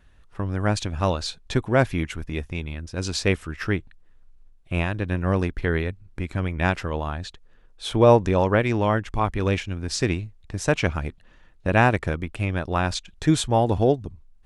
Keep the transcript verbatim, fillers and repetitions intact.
from the rest of Hellas took refuge with the Athenians as a safe retreat, and in an early period, becoming naturalized, swelled the already large population of the city to such a height that Attica became at last too small to hold them.